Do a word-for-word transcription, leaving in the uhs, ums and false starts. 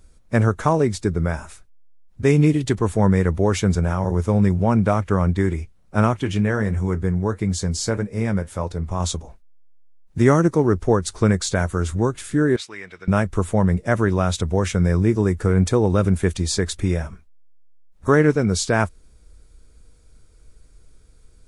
And her colleagues did the math. They needed to perform eight abortions an hour with only one doctor on duty, an octogenarian who had been working since seven a m It felt impossible. The article reports clinic staffers worked furiously into the night performing every last abortion they legally could until eleven fifty-six p m Greater than the staff